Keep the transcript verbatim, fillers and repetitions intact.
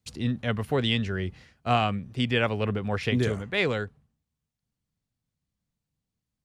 in, uh, before the injury, um, he did have a little bit more shake yeah. to him at Baylor.